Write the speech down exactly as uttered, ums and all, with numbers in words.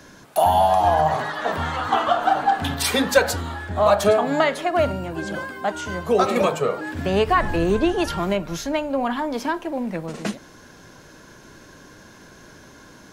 아, 진짜 어, 맞춰요? 정말 최고의 능력이죠. 맞추죠. 그거 어떻게 맞춰요? 내가 내리기 전에 무슨 행동을 하는지 생각해보면 되거든요.